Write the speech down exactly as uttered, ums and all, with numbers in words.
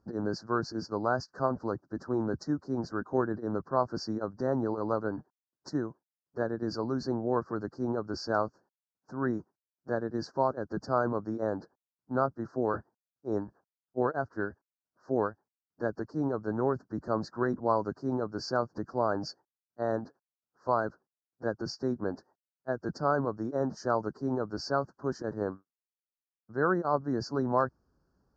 In this verse is the last conflict between the two kings recorded in the prophecy of Daniel eleven, two, that it is a losing war for the king of the south, three, that it is fought at the time of the end, not before, in, or after, four, that the king of the north becomes great while the king of the south declines, and, five, that the statement, at the time of the end shall the king of the south push at him, very obviously marks